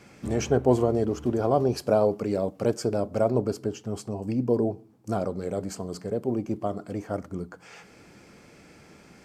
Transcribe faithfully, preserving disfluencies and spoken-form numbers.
Dnešné pozvanie do štúdia hlavných správ prijal predseda Branno-bezpečnostného výboru Národnej rady Slovenskej republiky, pán Richard Glück.